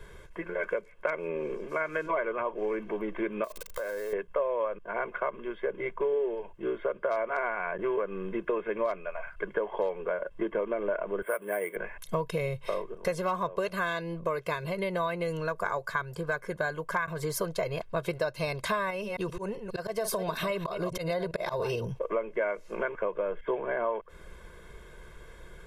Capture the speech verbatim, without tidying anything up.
ที่แรกก็ตั้งร้านน้อยๆแล้วเฮาก็บ่มีบ่มีทุนเนาะไปต่ออาหารค่ำอยู่เซนอีโกอยู่ซันตานาอยู่อันดิโตไซงอนน่ะนะเป็นเจ้าของก็อยู่แถวนั้นแหละบริษัทใหญ่ก็ได้โอเคก็สิว่าเฮาเปิดร้านบริการให้น้อยๆนึงแล้วก็เอาคำที่ว่าคิดว่าลูกค้าเฮาสิสนใจเนี่ยมาเป็นตัวแทนขายอยู่พุ่นแล้วก็จะส่งมาให้บ่หรือจังได๋หรือไปเอาเองหลังจากนั้นเขาก็ส่งให้เฮา